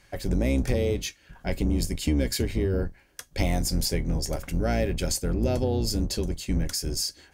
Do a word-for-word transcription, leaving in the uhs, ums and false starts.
Back to the main page, I can use the Q mixer here, pan some signals left and right, adjust their levels until the Q mix is